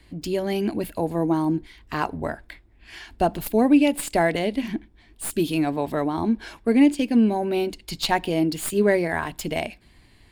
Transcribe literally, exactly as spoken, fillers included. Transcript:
dealing with overwhelm at work. But before we get started, speaking of overwhelm, we're going to take a moment to check in to see where you're at today.